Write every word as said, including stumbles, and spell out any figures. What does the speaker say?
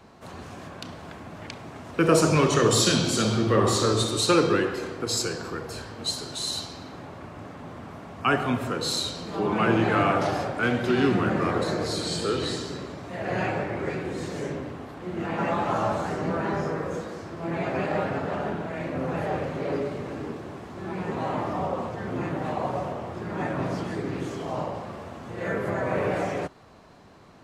Let us acknowledge our sins and prepare ourselves to celebrate the sacred mysteries. I confess to Almighty God and to you, my brothers and sisters, that I have great sin in my thoughts and my words, when I have done and what I have failed to do, through my fault, through my fault, through my most grievous fault. Therefore I ask